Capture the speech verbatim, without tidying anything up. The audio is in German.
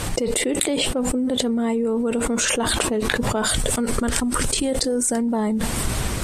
Der tödlich verwundete Major wurde vom Schlachtfeld gebracht und man amputierte sein Bein.